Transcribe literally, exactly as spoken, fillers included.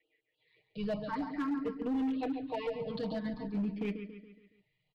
Dieser Preiskampf ist nur mit Kampfpreisen unter der Rentabilität